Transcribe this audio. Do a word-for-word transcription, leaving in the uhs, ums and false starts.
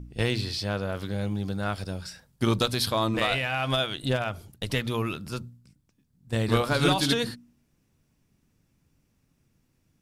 Jezus, ja, daar heb ik helemaal niet bij nagedacht. Ik bedoel, dat is gewoon... Nee, waar... ja, maar ja, ik denk door dat... Nee, dat is lastig. Natuurlijk...